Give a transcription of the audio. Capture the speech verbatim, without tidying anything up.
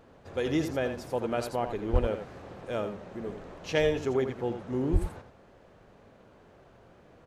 But it is meant for the mass market. We want to, uh, you know, change the way people move.